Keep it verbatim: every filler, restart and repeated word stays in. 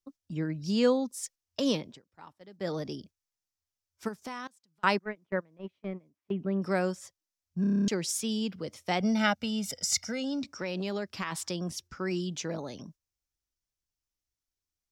your yields, and your profitability. For fast, vibrant germination and seedling growth, mix your seed with Fed and Happy's screened granular castings pre-drilling.